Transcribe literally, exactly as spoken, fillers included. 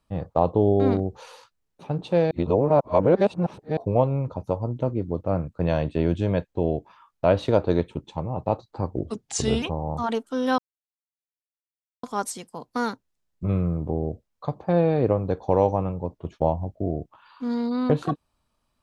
예, 응, 나도 산책이 너무나 가볍게 생각해. 공원 가서 한다기보단 그냥 이제 요즘에 또 날씨가 되게 좋잖아. 따뜻하고. 그치? 그래서 다리 풀려가지고, 응. 음, 뭐 카페 이런 데 걸어가는 것도 좋아하고 음, 헬스